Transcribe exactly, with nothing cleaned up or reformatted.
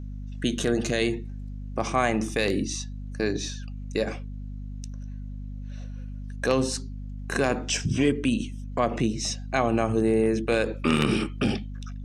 Be Killing K behind FaZe, cause yeah, Ghost got trippy R Ps. I don't know who it is, but